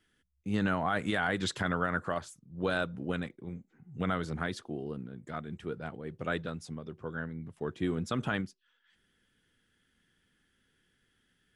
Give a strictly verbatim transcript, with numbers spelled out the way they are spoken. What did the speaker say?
you know, I, yeah, I just kind of ran across web when it, when I was in high school and got into it that way, but I'd done some other programming before too. And sometimes